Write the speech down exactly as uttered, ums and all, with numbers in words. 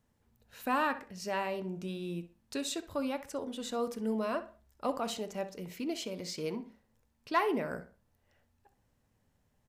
Vaak zijn die tussenprojecten, om ze zo te noemen, ook als je het hebt in financiële zin, kleiner.